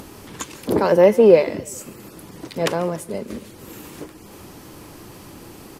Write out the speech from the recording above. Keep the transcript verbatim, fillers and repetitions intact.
Kalau saya sih yes. Nggak tahu Mas Dani.